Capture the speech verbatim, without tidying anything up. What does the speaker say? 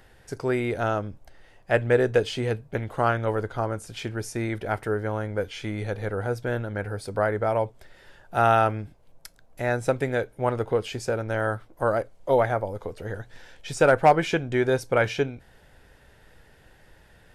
Basically um, admitted that she had been crying over the comments that she'd received after revealing that she had hit her husband amid her sobriety battle. Um, and something that one of the quotes she said in there, or I, oh, I have all the quotes right here. She said, "I probably shouldn't do this, but I shouldn't